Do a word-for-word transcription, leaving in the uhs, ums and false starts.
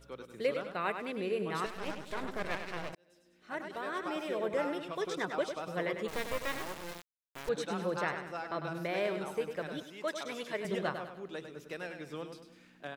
फ्लिपकार्ट ने मेरे नाक में दम कर रखा है। हर बार मेरे ऑर्डर में कुछ न कुछ गलत ही कर देता है। कुछ भी हो जाए, अब मैं उनसे कभी कुछ नहीं खरीदूंगा।